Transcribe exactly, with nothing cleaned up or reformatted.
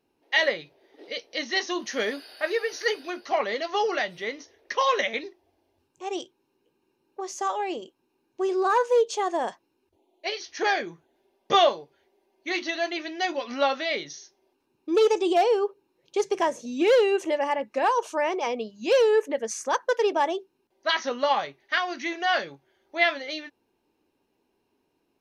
Ellie, is this all true? Have you been sleeping with Colin of all engines? Colin? Eddie, we're sorry. We love each other. It's true. Bull, you two don't even know what love is. Neither do you. Just because you've never had a girlfriend and you've never slept with anybody. That's a lie. How would you know? We haven't even...